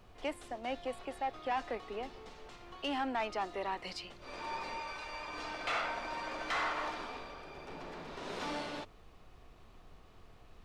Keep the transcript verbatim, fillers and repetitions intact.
किस समय किसके साथ क्या करती है ये हम नहीं जानते राधे जी।